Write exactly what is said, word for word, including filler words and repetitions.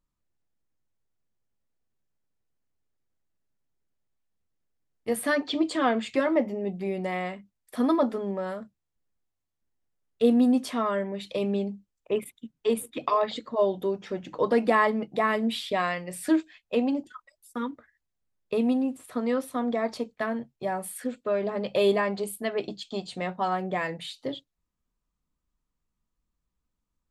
Ya sen kimi çağırmış görmedin mi düğüne? Tanımadın mı? Emin'i çağırmış, Emin. Eski eski aşık olduğu çocuk. O da gel, gelmiş yani. Sırf Emin'i tanıyorsam, Emin'i tanıyorsam gerçekten yani sırf böyle hani eğlencesine ve içki içmeye falan gelmiştir.